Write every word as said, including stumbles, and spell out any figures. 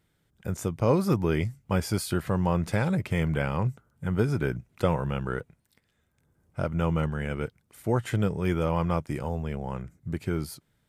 And supposedly, my sister from Montana came down and visited. Don't remember it. Have no memory of it. Fortunately, though, I'm not the only one, because